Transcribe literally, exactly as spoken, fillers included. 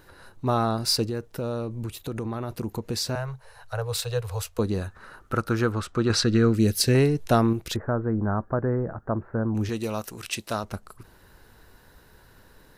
má sedět buď to doma nad rukopisem, anebo sedět v hospodě, protože v hospodě se dějou věci, tam přicházejí nápady a tam se může dělat určitá tak